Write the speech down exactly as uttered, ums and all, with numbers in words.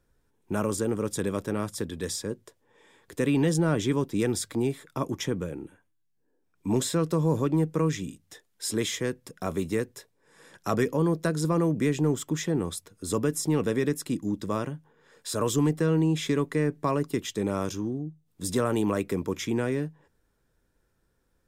narozen v roce devatenáct set deset, který nezná život jen z knih a učeben. Musel toho hodně prožít, slyšet a vidět, aby onu takzvanou běžnou zkušenost zobecnil ve vědecký útvar, srozumitelný široké paletě čtenářů, vzdělaným laikem počínaje,